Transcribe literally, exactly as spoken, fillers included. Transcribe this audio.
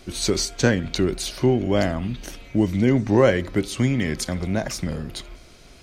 It's sustained to its full length, with no break between it and the next note.